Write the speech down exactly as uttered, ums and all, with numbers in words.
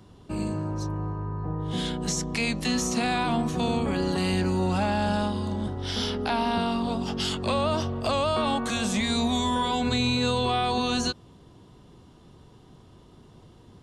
Escape this town for a little while. Ow, oh, oh, cause you were Romeo, I was